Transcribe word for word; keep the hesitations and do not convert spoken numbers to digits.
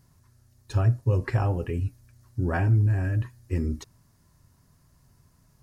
Type locality: Ramnad in